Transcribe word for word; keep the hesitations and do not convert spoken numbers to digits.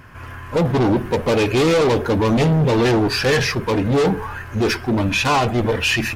El grup aparegué a l'acabament de l'Eocè superior i es començà a diversificar.